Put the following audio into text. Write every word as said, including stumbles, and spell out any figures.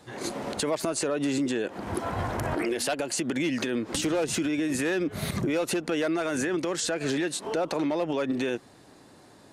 Çavaşnatçı radyocince şakaksi birge ildirim. Şura şuraya zem, velosiped yanlagan zem, doğru şak jile da tanımalı bulaydı.